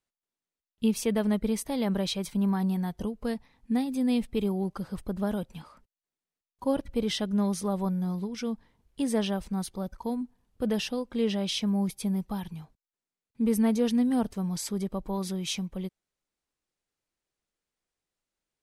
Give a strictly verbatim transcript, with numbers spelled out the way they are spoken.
И все давно перестали обращать внимание на трупы, найденные в переулках и в подворотнях. Корт перешагнул зловонную лужу и, зажав нос платком, подошел к лежащему у стены парню. Безнадежно мертвому, судя по ползающим по лицу.